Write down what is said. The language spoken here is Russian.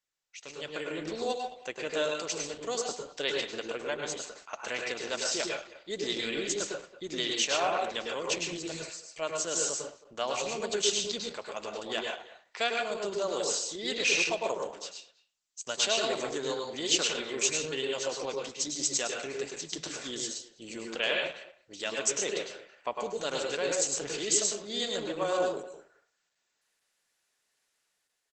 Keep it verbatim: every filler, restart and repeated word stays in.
Что меня привлекло, так это то, что не просто трекер для программистов, а трекер для всех. И для юристов, и для эйч ар, и для прочих бизнес-процессов. Должно быть очень гибко, подумал я. Как им это удалось? И решил попробовать. Сначала я выделил вечер и вручную перенес около пятидесяти открытых тикетов из U-Track в Яндекс.Трекер, попутно разбираясь с интерфейсом и набивая руку.